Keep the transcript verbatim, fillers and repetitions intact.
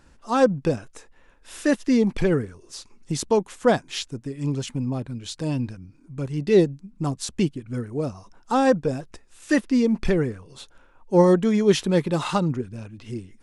I bet fifty imperials. He spoke French that the Englishman might understand him, but he did not speak it very well. I bet fifty imperials. Or do you wish to make it a hundred? Added he.